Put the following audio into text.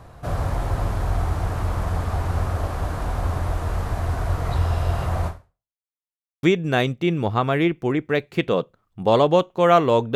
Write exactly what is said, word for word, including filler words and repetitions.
Covid nineteen মহামাৰীৰ পৰিপ্ৰেক্ষিতত বলৱৎ কৰা লকডাউন